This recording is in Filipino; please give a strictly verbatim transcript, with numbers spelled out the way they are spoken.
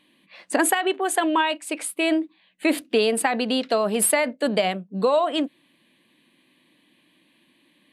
So, ang sabi po sa Mark sixteen fifteen, sabi dito, He said to them, Go in